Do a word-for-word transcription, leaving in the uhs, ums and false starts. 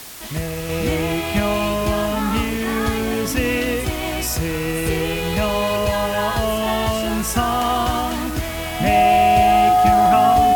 Make your music, sing your own song. Make